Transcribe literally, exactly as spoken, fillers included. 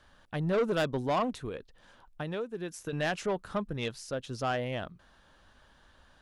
I know that I belong to it. I know that it's the natural company of such as I am.